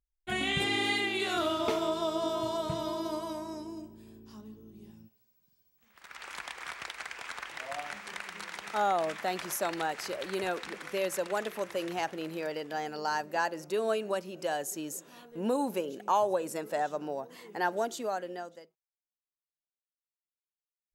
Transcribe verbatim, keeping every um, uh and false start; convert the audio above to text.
Oh, thank you so much. You know, there's a wonderful thing happening here at Atlanta Live. God is doing what he does. He's moving always and forevermore. And I want you all to know that